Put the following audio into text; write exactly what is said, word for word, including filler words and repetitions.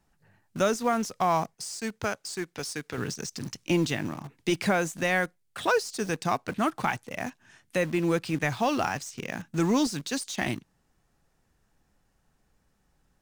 those ones are super, super, super resistant in general because they're close to the top, but not quite there. They've been working their whole lives here. The rules have just changed.